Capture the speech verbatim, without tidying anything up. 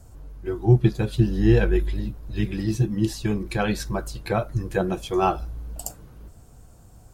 Le groupe est affilié avec l'Église Misión Carismática Internacional.